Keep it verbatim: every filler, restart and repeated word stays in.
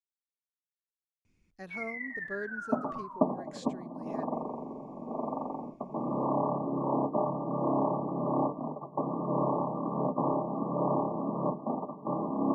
At home, the burdens of the people were extremely heavy.